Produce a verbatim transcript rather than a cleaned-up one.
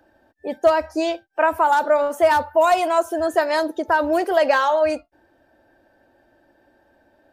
E tô aqui para falar para você, apoie nosso financiamento, que tá muito legal. E